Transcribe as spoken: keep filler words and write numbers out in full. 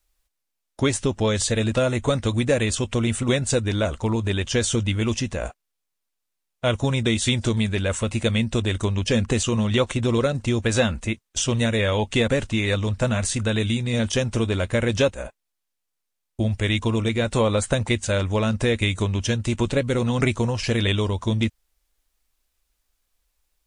Questo può essere letale quanto guidare sotto l'influenza dell'alcol o dell'eccesso di velocità. Alcuni dei sintomi dell'affaticamento del conducente sono gli occhi doloranti o pesanti, sognare a occhi aperti e allontanarsi dalle linee al centro della carreggiata. Un pericolo legato alla stanchezza al volante è che i conducenti potrebbero non riconoscere le loro condizioni.